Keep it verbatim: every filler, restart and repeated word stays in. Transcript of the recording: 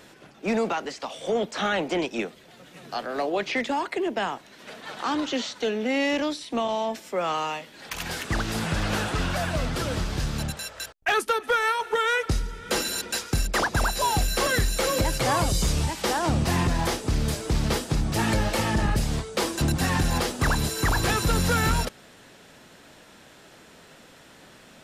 You knew about this the whole time, didn't you? I don't know what you're talking about. I'm just a little small fry. As the bell rings, four, three, two, let's go. Let's go. As the bell.